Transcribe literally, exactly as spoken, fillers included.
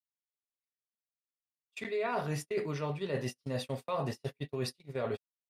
Tuléar restait aujourd'hui la destination phare des circuits touristiques vers le sud.